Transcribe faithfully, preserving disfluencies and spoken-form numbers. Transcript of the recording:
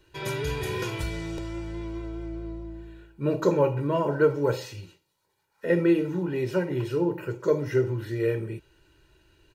Mon commandement, le voici. Aimez-vous les uns les autres comme je vous ai aimés.